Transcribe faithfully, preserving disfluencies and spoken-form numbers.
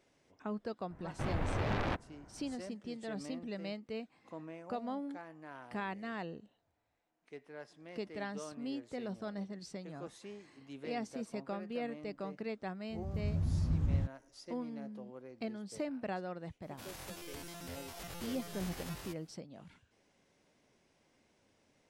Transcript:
autocomplacencia, sino sintiéndonos simplemente como un canal que transmite los dones del Señor. Y así se convierte concretamente un, en un sembrador de esperanza. Y esto es lo que nos pide el Señor.